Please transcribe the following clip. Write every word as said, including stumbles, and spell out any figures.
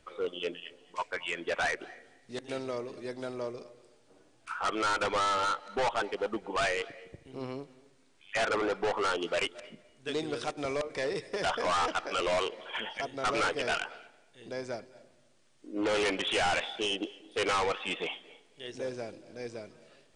doon yéen bokk ak yéen jataay bi. yëg nañ loolu yëg nañ loolu. xam naa dama booxante ba dugg waaye. leer na ma ne boox naa ñu bari. liñ bi xat na lool kay. ndax waa xat na lool. xat na lool kay xam naa ci dara. ndeysaan. ñoo leen di siyaare. Seydina Omar Cissé. ndeysaan ndeysaan.